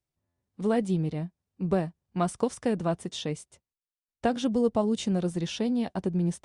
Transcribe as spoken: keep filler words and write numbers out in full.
Владимире, Б, Московская, двадцать шесть. Также было получено разрешение от администрации